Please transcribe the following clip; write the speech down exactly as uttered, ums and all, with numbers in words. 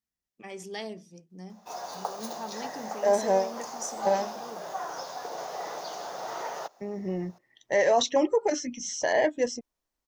Mais leve, né, ela não tá muito intensa, eu Aham. ainda consigo controlar. Uhum. É, eu acho que a única coisa assim, que serve, assim